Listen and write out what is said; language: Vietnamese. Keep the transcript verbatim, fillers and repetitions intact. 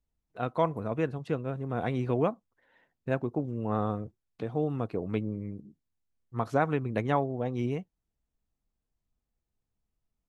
À, con của giáo viên trong trường cơ, nhưng mà anh ấy gấu lắm. Thế là cuối cùng ờ, cái hôm mà kiểu mình mặc giáp lên mình đánh nhau với anh ấy, ấy